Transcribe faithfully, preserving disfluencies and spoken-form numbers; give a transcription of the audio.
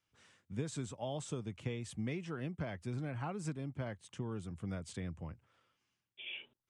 this is also the case. Major impact, isn't it? How does it impact tourism from that standpoint?